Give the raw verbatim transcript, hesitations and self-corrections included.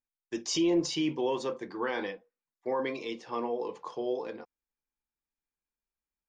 The T N T blows up the granite, forming a tunnel of coal and iron.